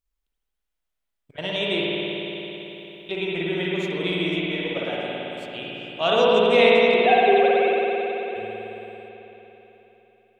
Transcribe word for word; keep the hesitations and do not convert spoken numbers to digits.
मैंने नहीं देखी, लेकिन फिर भी मेरे को स्टोरी बेसिक मेरे को पता थी उसकी, और वो खुद भी आई थी